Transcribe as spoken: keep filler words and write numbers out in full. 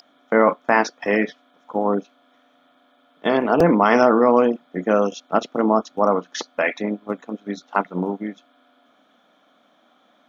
Very fast paced, of course. And I didn't mind that really, because that's pretty much what I was expecting when it comes to these types of movies.